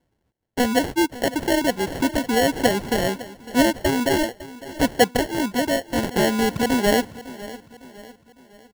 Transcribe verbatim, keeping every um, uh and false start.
And this week's episode of the Superhero Show says, "We'll find out if the button did it," and then we put it